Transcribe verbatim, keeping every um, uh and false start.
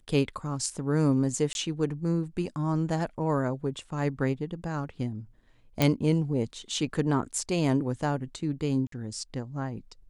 Kate crossed the room as if she would move beyond that aura which vibrated about him, and in which she could not stand without a too dangerous delight.